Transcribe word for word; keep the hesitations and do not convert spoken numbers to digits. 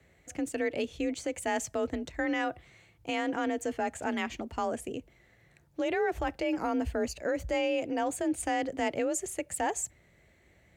It's considered a huge success both in turnout and on its effects on national policy. Later reflecting on the first Earth Day, Nelson said that it was a success